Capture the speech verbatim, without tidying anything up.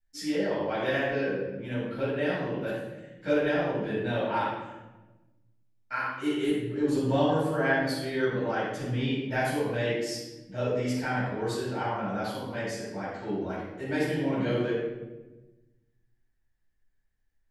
C L, like, they had to, you know, cut it down a little bit cut it down a little bit. No, I I it it it was a bummer for atmosphere, but, like, to me, that's what makes the these kinda courses, I don't know, that's what makes it, like, cool, like, it makes me wanna go the